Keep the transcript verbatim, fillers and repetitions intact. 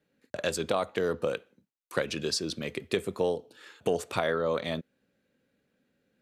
as a doctor, but prejudices make it difficult. Both Pyro and